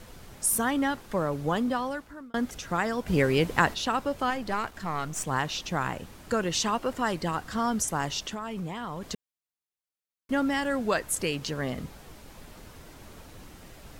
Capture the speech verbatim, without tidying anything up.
Sign up for a one dollar per month trial period at shopify.com slash try. Go to shopify.com slash try now to no matter what stage you're in.